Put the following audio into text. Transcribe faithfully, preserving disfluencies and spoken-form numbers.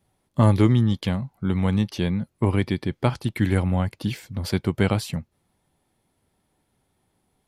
Un dominicain, le moine Étienne, aurait été particulièrement actif dans cette opération.